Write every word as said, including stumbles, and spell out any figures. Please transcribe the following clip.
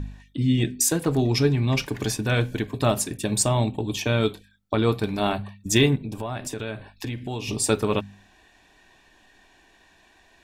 И с этого уже немножко проседают по репутации, тем самым получают полеты на день, два-три позже с этого.